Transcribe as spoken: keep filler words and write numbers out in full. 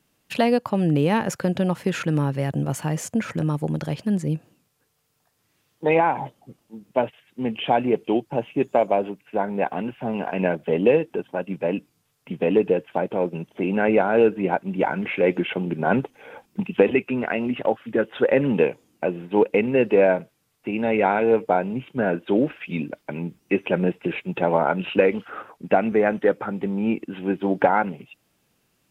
Schläge kommen näher, es könnte noch viel schlimmer werden. Was heißt denn schlimmer? Womit rechnen Sie? Naja, was mit Charlie Hebdo passiert war, war sozusagen der Anfang einer Welle. Das war die Welle, die Welle der zweitausendzehner Jahre. Sie hatten die Anschläge schon genannt. Und die Welle ging eigentlich auch wieder zu Ende. Also so Ende der zehner Jahre war nicht mehr so viel an islamistischen Terroranschlägen. Und dann während der Pandemie sowieso gar nicht.